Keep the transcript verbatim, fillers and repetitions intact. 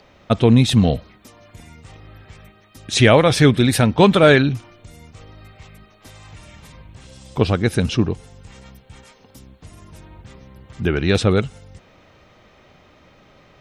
atonismo. Si ahora se utilizan contra él, cosa que censuro, debería saber